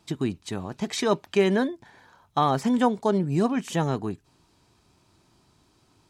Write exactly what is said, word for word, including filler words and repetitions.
지고 있죠. 택시 업계는 어, 생존권 위협을 주장하고 있고